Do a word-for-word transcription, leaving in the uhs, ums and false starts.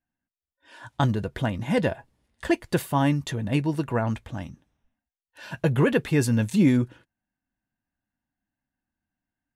Under the plane header, click Define to enable the ground plane. A grid appears in the view